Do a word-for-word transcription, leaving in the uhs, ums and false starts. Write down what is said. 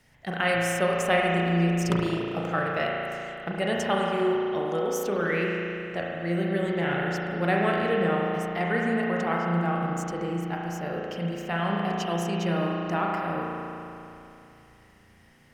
and I am so excited that you get to be a part of it. I'm going to tell you a little story that really, really matters. But what I want you to know is everything that we're talking about in today's episode can be found at chelsea joe dot co.